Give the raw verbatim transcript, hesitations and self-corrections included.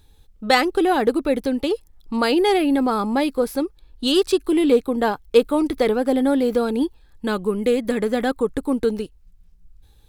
బ్యాంకులో అడుగు పెడుతుంటే, మైనర్ అయిన మా అమ్మాయి కోసం ఏ చిక్కులు లేకుండా ఎకౌంటు తెరవగలనో లేదో అని నా గుండె దడదడా కొట్టుకుంటుంది.